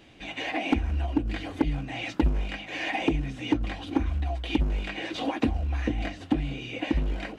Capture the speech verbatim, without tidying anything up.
And I'm known to be a real nasty man. And they see a close mouth, don't get me. So I don't mind as play. You know